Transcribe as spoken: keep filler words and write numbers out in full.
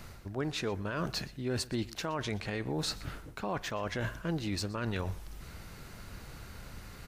windshield mount, U S B charging cables, car charger and user manual.